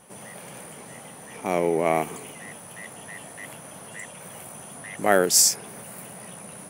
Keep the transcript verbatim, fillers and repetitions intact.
how uh, virus